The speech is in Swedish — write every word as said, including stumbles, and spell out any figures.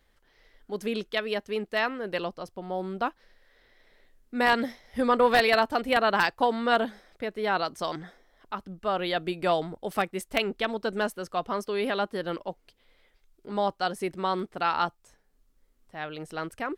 Mot vilka vet vi inte än, det lottas på måndag. Men hur man då väljer att hantera det här, kommer Peter Gerhardsson att börja bygga om och faktiskt tänka mot ett mästerskap? Han står ju hela tiden och matar sitt mantra att tävlingslandskamp